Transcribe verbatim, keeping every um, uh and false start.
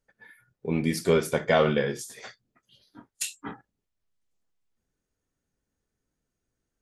un disco destacable a este.